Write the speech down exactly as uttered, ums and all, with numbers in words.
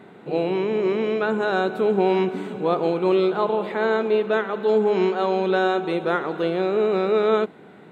أمهاتهم وأولو الأرحام بعضهم أولى ببعض